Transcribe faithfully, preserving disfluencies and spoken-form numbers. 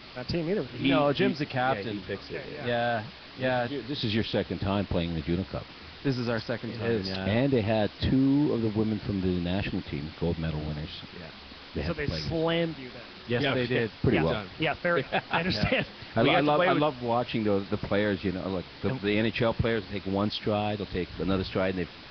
Not team either. He, no, Jim's he, the captain. Yeah, he fixed it. Yeah, yeah. yeah. This is your second time playing the Juno Cup. This is our second time. It is. Yeah. And they had two of the women from the national team, gold medal winners. Yeah. They so they slammed you then. Yes, yeah, they did. Pretty yeah. well. Yeah, fair enough. I understand. Yeah. I, I, love, I love watching those the players, you know, like the, the N H L players take one stride, they'll take another stride, and they